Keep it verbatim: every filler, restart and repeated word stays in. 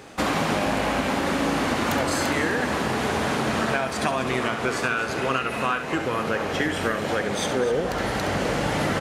here. Now it's telling me that this has one out of five coupons I can choose from, so I can scroll.